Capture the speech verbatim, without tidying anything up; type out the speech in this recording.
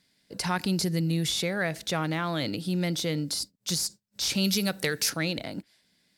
talking to the new sheriff, John Allen, he mentioned just changing up their training.